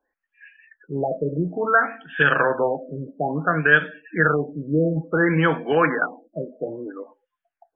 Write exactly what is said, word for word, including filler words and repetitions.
La película se rodó en Santander y recibió un premio Goya al sonido.